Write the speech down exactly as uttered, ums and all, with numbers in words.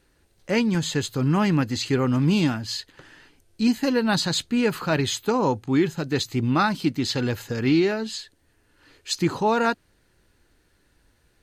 Ένιωσε το νόημα της χειρονομίας. Ήθελε να σας πει ευχαριστώ που ήρθατε στη μάχη της ελευθερίας, στη χώρα